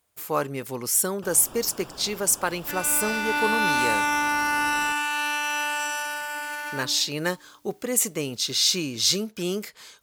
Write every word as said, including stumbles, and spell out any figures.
conforme a evolução das perspectivas para inflação e economia. Na China, o presidente Xi Jinping